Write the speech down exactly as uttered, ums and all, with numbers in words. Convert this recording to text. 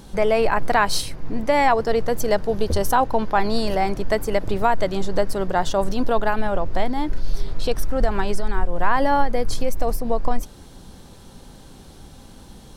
de lei atrași de autoritățile publice sau companiile, entitățile private din județul Brașov din programe europene și excludem aici zona rurală, deci este o subconsiderație.